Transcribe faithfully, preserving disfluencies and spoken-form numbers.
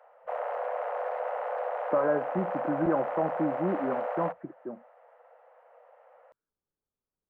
Par la suite, il publie en fantasy et en science-fiction.